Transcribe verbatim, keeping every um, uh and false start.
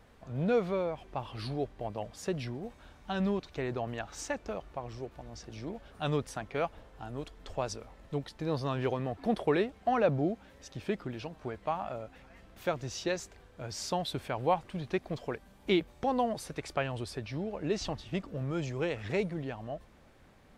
neuf heures par jour pendant sept jours, un autre qui allait dormir sept heures par jour pendant sept jours, un autre cinq heures, un autre trois heures. Donc c'était dans un environnement contrôlé, en labo, ce qui fait que les gens ne pouvaient pas euh, faire des siestes euh, sans se faire voir, tout était contrôlé. Et pendant cette expérience de sept jours, les scientifiques ont mesuré régulièrement